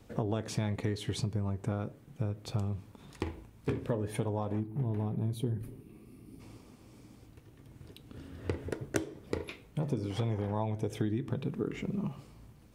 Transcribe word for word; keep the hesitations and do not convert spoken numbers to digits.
a Lexan case or something like that, that uh, it'd probably fit a lot, a lot nicer. Not that there's anything wrong with the three D printed version, though.